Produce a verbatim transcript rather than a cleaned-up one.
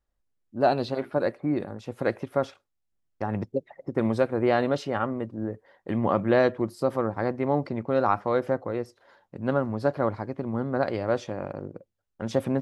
لا انا شايف فرق كتير، انا شايف فرق كتير فشخ. يعني بالذات في حته المذاكره دي، يعني ماشي يا عم ال- المقابلات والسفر والحاجات دي ممكن يكون العفويه فيها كويس، انما المذاكره والحاجات المهمه لا يا باشا. انا شايف ان